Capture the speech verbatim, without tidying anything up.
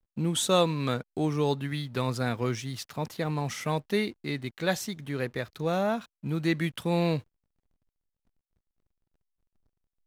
Nous sommes aujourd'hui dans un registre entièrement chanté et des classiques du répertoire. Nous débuterons